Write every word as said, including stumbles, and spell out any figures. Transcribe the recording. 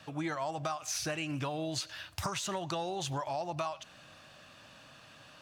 We are all about setting goals, personal goals. We're all about